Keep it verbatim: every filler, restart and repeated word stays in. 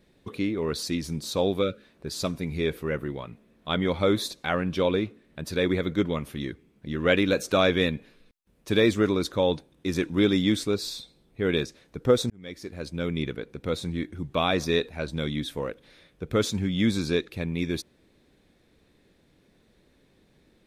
rookie or a seasoned solver, there's something here for everyone. I'm your host, Aaron Jolly, and today we have a good one for you. Are you ready? Let's dive in. Today's riddle is called, Is It Really Useless? Here it is. The person who makes it has no need of it. The person who, who buys it has no use for it. The person who uses it can neither